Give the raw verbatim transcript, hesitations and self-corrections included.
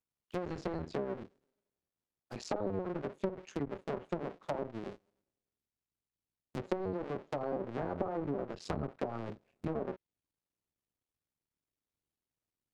Jesus answered, I saw you under the fig tree before Philip called you. Nathanael replied, Rabbi, you are the Son of God. You are the